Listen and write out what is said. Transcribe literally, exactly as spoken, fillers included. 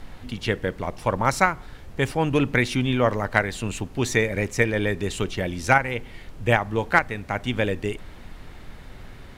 pe platforma sa, pe fondul presiunilor la care sunt supuse rețelele de socializare de a bloca tentativele de